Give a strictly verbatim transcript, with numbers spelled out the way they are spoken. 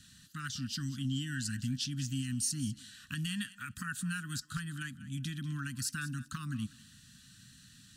fashion show in years, I think. She was the M C. And then apart from that, it was kind of like, you did it more like a stand-up comedy.